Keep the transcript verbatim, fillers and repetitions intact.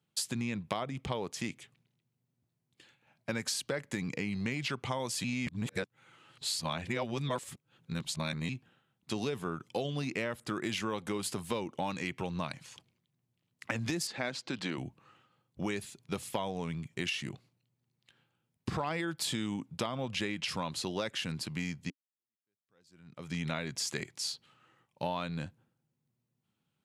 Stinian body politique, and expecting a major policy delivered only after Israel goes to vote on April ninth. And this has to do with the following issue. Prior to Donald J. Trump's election to be the president of the United States on